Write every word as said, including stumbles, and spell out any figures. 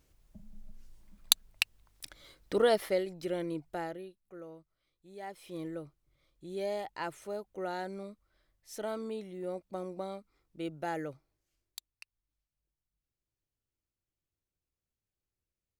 Turɛ fɛl jirani pari klɔ iyafiɛnlɔ yɛ afuɛ klɔ nu sran million kpangban bebalɔ.